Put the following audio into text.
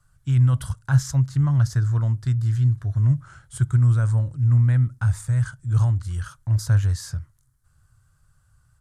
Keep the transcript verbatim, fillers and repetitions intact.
et notre assentiment à cette volonté divine pour nous, ce que nous avons nous-mêmes à faire grandir en sagesse.